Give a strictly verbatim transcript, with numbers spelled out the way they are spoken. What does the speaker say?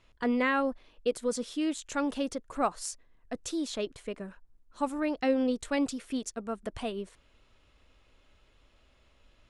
and now it was a huge truncated cross, a T-shaped figure, hovering only twenty feet above the pave.